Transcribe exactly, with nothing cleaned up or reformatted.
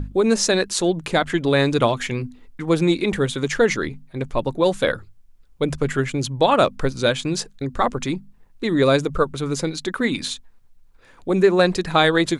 When the Senate sold captured land at auction, it was in the interest of the treasury and of public welfare. When the patricians bought up possessions and property, they realized the purpose of the Senate's decrees. When they lent at high rates of